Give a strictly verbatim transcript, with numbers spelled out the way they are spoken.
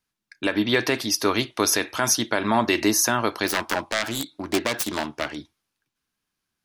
La bibliothèque historique possède principalement des dessins représentant Paris ou des bâtiments de Paris.